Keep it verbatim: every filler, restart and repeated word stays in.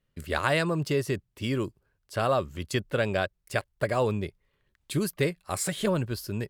వ్యాయామం చేసే తీరు చాలా విచిత్రంగా, చెత్తగా ఉంది, చూస్తే అసహ్యం అనిపిస్తుంది.